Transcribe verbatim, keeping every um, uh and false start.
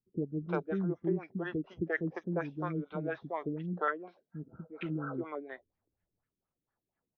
qui a développé une politique d'acceptation de donations de bitcoin en crypto-monnaie.